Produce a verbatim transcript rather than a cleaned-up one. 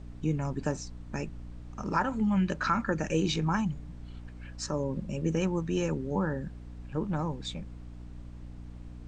you know, because like a lot of them wanted to conquer the Asia Minor. So maybe they will be at war. Who knows? You know?